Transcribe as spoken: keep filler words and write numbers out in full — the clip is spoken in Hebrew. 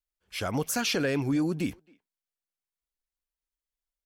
שהמוצא שלהם הוא יהודי.